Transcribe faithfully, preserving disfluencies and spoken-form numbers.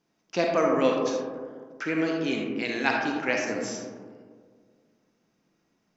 Keppel Road, Premier Inn and Lucky Crescent.